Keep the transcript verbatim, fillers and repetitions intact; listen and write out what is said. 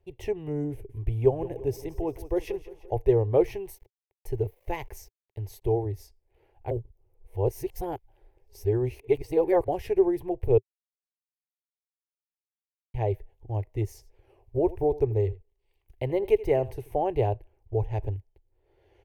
to move beyond the simple expression of their emotions to the facts and stories. For six months, serious why should a reasonable person behave like this? What brought them there? And then get down to find out what happened.